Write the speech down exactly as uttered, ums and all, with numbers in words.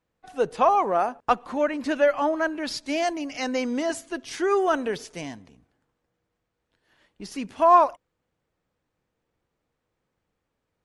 the Torah according to their own understanding, and they miss the true understanding. You see, Paul